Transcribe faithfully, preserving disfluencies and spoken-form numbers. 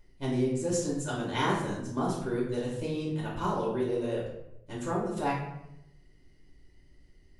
And the existence of an Athens must prove that Athene and Apollo really lived. And from the fact